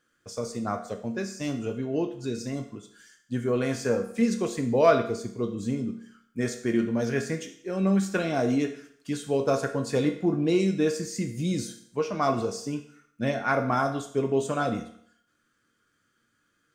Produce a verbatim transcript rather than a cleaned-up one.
assassinatos acontecendo, já viu outros exemplos de violência física ou simbólica se produzindo nesse período mais recente. Eu não estranharia que isso voltasse a acontecer ali por meio desses civis, vou chamá-los assim, né, armados pelo bolsonarismo.